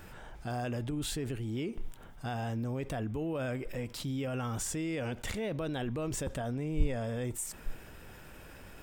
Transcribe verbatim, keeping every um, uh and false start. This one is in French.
euh, le douze février. Euh, Noé Talbot euh, euh, qui a lancé un très bon album cette année euh,